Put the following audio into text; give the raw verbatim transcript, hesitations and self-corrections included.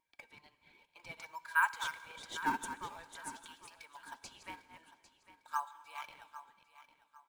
gewinnen, in der demokratisch gewählte Staatsoberhäupter sich gegen die Demokratie wenden, brauchen wir Erinnerungen.